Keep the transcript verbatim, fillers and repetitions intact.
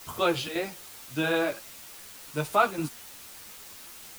projet de, de faire une